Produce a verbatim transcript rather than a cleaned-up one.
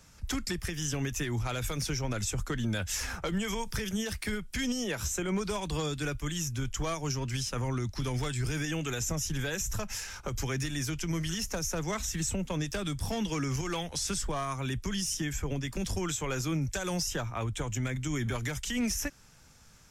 Toutes les prévisions météo à la fin de ce journal sur Colline. Mieux vaut prévenir que punir. C'est le mot d'ordre de la police de Thouars aujourd'hui, avant le coup d'envoi du réveillon de la Saint-Sylvestre. Pour aider les automobilistes à savoir s'ils sont en état de prendre le volant ce soir, les policiers feront des contrôles sur la zone Talancia, à hauteur du McDo et Burger King.